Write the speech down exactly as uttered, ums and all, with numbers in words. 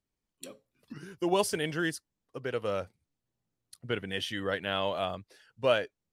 Yep. The Wilson injury is a bit of a, a bit of an issue right now, um, but